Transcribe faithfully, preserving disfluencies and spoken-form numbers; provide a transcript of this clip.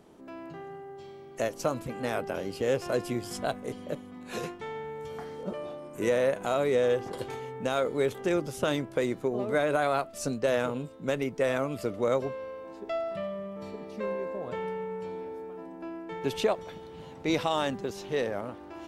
That's something nowadays, yes, as you say. Yeah, oh yes. No, we're still the same people. We've had our ups and downs, many downs as well. The shop behind us here